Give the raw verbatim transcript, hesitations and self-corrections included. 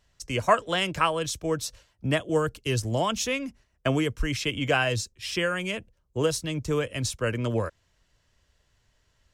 The Heartland College Sports Network is launching, and we appreciate you guys sharing it, listening to it, and spreading the word.